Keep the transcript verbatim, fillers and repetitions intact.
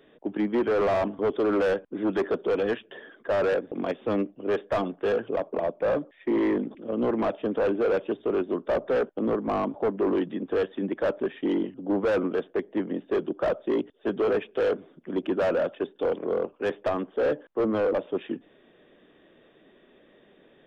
cu privire la hotărârile judecătorești, care mai sunt restante la plată și în urma centralizării acestor rezultate, în urma acordului dintre sindicate și guvern, respectiv Ministerul Educației, se dorește lichidarea acestor restanțe până la sfârșit.